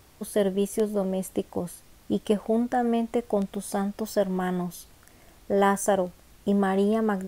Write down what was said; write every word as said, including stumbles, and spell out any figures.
tus servicios domésticos y que juntamente con tus santos hermanos, Lázaro y María Magdalena,